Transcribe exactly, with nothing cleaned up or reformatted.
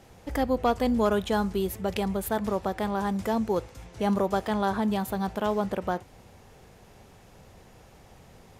Kabupaten Muaro Jambi sebagian besar merupakan lahan gambut yang merupakan lahan yang sangat rawan terbakar.